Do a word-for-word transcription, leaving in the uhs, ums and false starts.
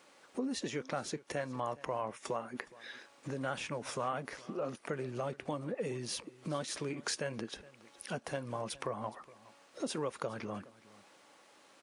Well, this is your classic ten mile per hour flag. The national flag, a pretty light one, is nicely extended at ten miles per hour. That's a rough guideline.